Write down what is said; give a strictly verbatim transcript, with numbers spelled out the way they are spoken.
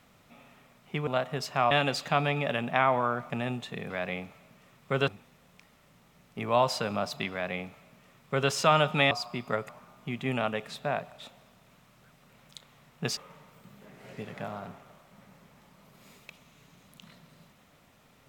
He will let his house. Man is coming at an hour and into ready. For the you also must be ready. For the Son of Man must be broken. You do not expect. This be to God.